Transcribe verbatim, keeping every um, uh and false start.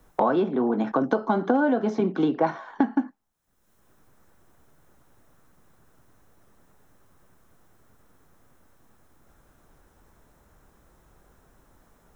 Hoy es lunes, con, to- con todo lo que eso implica.